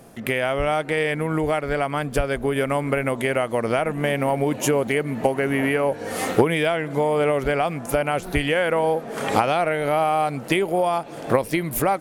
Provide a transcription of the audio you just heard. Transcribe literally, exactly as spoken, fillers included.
Que habla que en un lugar de La Mancha de cuyo nombre no quiero acordarme, no ha mucho tiempo que vivió un hidalgo de los de lanza en astillero, adarga antigua, rocín flaco.